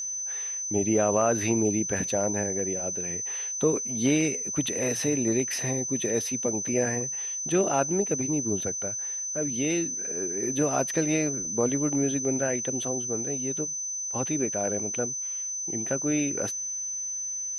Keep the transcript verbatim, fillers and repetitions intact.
मेरी आवाज़ ही मेरी पहचान है अगर याद रहे। तो ये कुछ ऐसे लिरिक्स हैं, कुछ ऐसी पंक्तियां हैं जो आदमी कभी नहीं भूल सकता। अब ये अ, जो आजकल ये बॉलीवुड म्यूजिक बन रहा है, आइटम सॉन्ग्स बन रहे हैं, ये तो बहुत ही बेकार है। मतलब इनका कोई